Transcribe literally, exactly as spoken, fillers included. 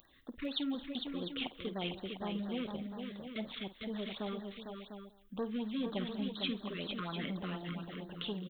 The person was equally captivated by Noureddin and said to herself, though we live in too great honor and violence with the king,